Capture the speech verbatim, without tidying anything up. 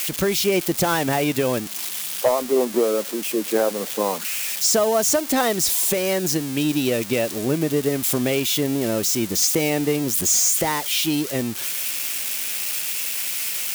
Appreciate the time. How you doing? Oh, I'm doing good. I appreciate you having us on. So uh, sometimes fans and media get limited information. You know, see the standings, the stat sheet, and